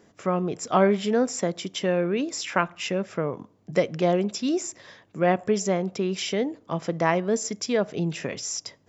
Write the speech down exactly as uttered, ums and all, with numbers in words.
from its original statutory structure from that guarantees representation of a diversity of interest.